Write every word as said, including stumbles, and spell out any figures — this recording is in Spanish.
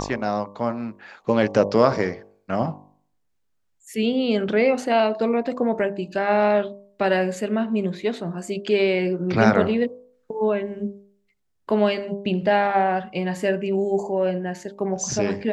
relacionado con, con el tatuaje, ¿no? Sí, en re, o sea, todo el rato es como practicar para ser más minuciosos. Así que mi tiempo Claro. libre o en, como en pintar, en hacer dibujo, en hacer como cosas más Sí. creativas.